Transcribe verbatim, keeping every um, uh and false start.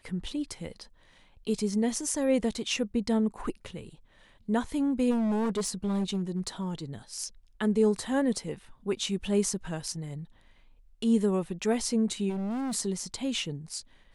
complete it, it is necessary that it should be done quickly, nothing being more disobliging than tardiness, and the alternative which you place a person in, either of addressing to you new solicitations,